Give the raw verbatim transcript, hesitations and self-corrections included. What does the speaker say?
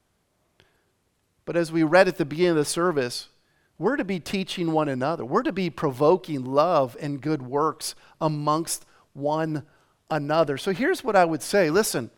But as we read at the beginning of the service, we're to be teaching one another. We're to be provoking love and good works amongst one another. So here's what I would say. Listen,